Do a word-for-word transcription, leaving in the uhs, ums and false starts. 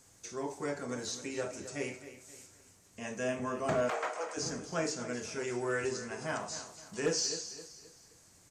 Real quick, I'm going to speed up the tape, and then we're going to put this in place, and I'm going to show you where it is in the house. This